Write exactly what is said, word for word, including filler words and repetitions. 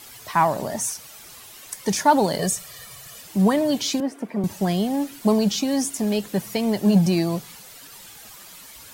powerless. The trouble is, when we choose to complain, when we choose to make the thing that we do